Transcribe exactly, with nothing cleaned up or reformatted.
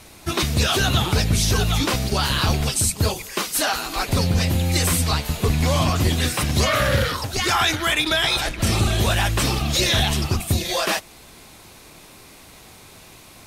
Let me show you why I waste no time. I go at this like LeBron in this world. Y'all ain't ready, man. I do what I do, yeah. I do it for what I